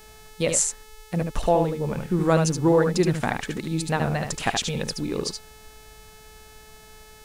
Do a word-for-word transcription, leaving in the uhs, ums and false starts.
Yes, an appalling woman who runs a roaring dinner factory that used Now and Then to catch me in its wheels.